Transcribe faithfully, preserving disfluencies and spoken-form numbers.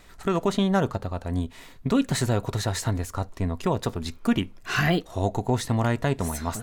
それをお越しになる方々にどういった取材を今年はしたんですかっていうのを今日はちょっとじっくり報告をしてもらいたいと思います。はい、